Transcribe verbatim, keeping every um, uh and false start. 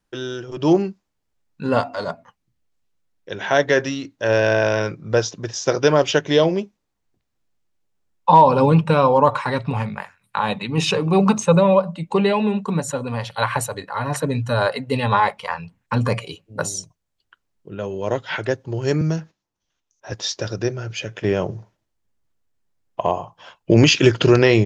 الهدوم. لا لا. الحاجة دي آه بس بتستخدمها بشكل يومي؟ اه لو انت وراك حاجات مهمه يعني عادي، مش ممكن تستخدمها وقت كل يوم، ممكن ما تستخدمهاش، على حسب على حسب انت إيه الدنيا معاك يعني حالتك ايه بس. مم. ولو وراك حاجات مهمة هتستخدمها بشكل يومي. اه. ومش إلكترونية؟